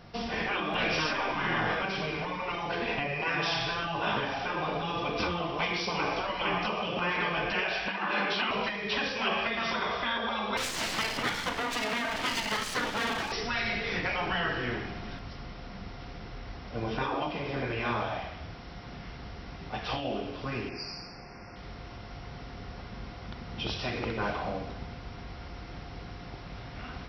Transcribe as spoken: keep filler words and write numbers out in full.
And without looking him in the eye, I told him, please, just take me back home.